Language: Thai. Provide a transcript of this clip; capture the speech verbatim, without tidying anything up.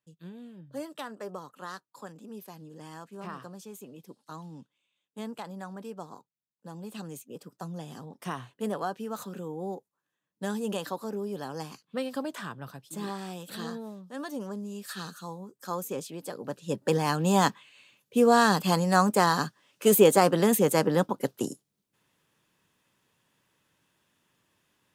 เพราะฉะนั้นการไปบอกรักคนที่มีแฟนอยู่แล้วพี่ว่ามันก็ไม่ใช่สิ่งที่ถูกต้องเพราะฉะนั้นการที่น้องไม่ได้บอกน้องได้ทำในสิ่งที่ถูกต้องแล้วเพียงแต่ว่าพี่ว่าเขารู้เนอะยังไงเขาก็รู้อยู่แล้วแหละไม่งั้นเขาไม่ถามหรอกค่ะพี่ใช่ค่ะงั้นมาถึงวันนี้ค่ะเขาเขาเสียชีวิตจากอุบัติเหตุไปแล้วเนี่ยพี่ว่าแทนที่น้องจะคือเสียใจเป็นเรื่องเสียใจเป็นเรื่องปกติ